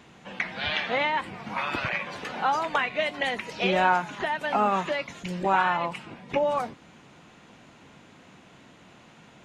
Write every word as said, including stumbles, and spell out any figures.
Yeah. Oh my goodness. Eight, yeah. seven, oh, six, wow. five, four.